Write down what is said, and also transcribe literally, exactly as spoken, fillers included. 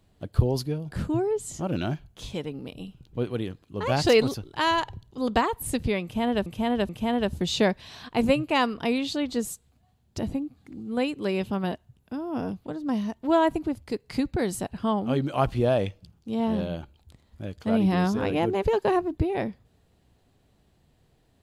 A Coors girl? Coors? I don't know. Kidding me. What, what do you... Labatt's? Actually, uh, Labatt's if you're in Canada. Canada, Canada for sure. I think um, I usually just... I think lately if I'm at... Oh, what is my... Well, I think we've got Cooper's at home. Oh, you mean I P A? Yeah. Yeah. Anyhow, yeah, maybe I'll go have a beer.